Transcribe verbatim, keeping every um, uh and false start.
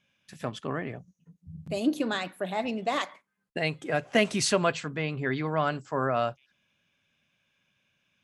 to Film School Radio. Thank you, Mike, for having me back. Thank, uh, thank you so much for being here. You were on for uh,